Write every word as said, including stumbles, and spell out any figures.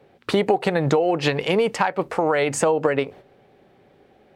People can indulge in any type of parade celebrating